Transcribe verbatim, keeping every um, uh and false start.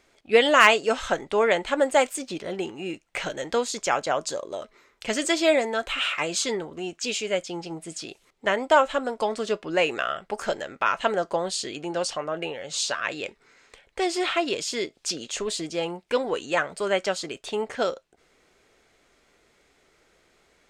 原来有很多人他们在自己的领域可能都是佼佼者了，可是这些人呢，他还是努力继续在精进自己。难道他们工作就不累吗？不可能吧，他们的工时一定都长到令人傻眼。但是他也是挤出时间跟我一样坐在教室里听课。